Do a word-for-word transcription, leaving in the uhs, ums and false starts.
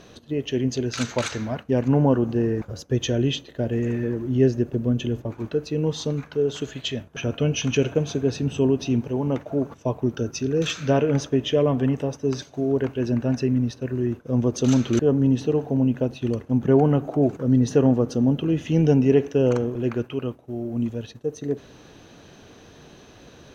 Cerințele sunt foarte mari, iar numărul de specialiști care ies de pe băncile facultății nu sunt suficient. Și atunci încercăm să găsim soluții împreună cu facultățile, dar în special am venit astăzi cu reprezentanții Ministerului Învățământului, Ministerul Comunicațiilor, împreună cu Ministerul Învățământului, fiind în directă legătură cu universitățile.